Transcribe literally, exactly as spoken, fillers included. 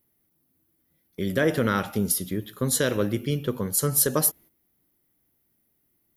Il Dayton Art Institute conserva il dipinto con "San Sebastiano".